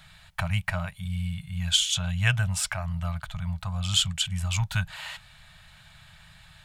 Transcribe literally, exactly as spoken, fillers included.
Carricka i jeszcze jeden skandal, który mu towarzyszył, czyli zarzuty